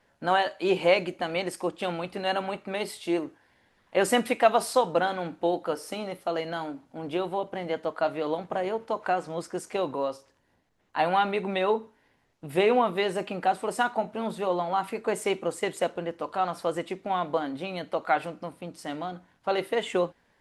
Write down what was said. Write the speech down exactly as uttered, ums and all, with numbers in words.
Não é, e reggae também, eles curtiam muito e não era muito meu estilo. Eu sempre ficava sobrando um pouco assim, né? E falei, não, um dia eu vou aprender a tocar violão para eu tocar as músicas que eu gosto. Aí um amigo meu veio uma vez aqui em casa e falou assim: ah, comprei uns violão lá, fica com esse aí pra você, pra você aprender a tocar, nós fazer tipo uma bandinha, tocar junto no fim de semana. Falei, fechou.